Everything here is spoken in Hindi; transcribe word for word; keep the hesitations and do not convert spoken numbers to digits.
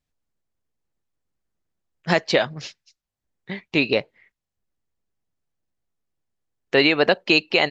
अच्छा। ठीक है। तो ये बताओ केक के